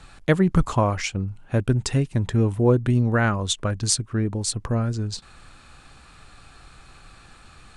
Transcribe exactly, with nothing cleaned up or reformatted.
Every precaution had been taken to avoid being roused by disagreeable surprises.